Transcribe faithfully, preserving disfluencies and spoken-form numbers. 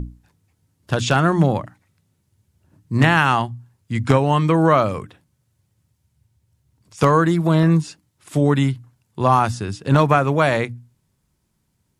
Touchdown or more. Now you go on the road. thirty wins, forty losses. And oh, by the way,